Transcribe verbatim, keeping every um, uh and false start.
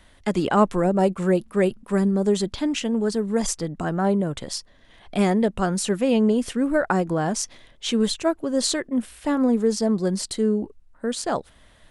At the opera, my great-great-grandmother's attention was arrested by my notice, and upon surveying me through her eyeglass, she was struck with a certain family resemblance to herself.